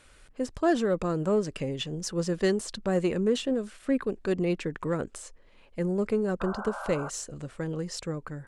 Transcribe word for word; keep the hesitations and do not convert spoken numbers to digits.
His pleasure upon those occasions was evinced by the emission of frequent good-natured grunts in looking up into the face of the friendly stroker.